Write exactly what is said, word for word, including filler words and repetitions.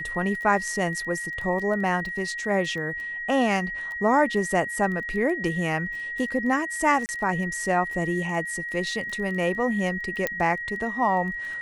twenty-five cents was the total amount of his treasure, and, large as that sum appeared to him, he could not satisfy himself that he had sufficient to enable him to get back to the home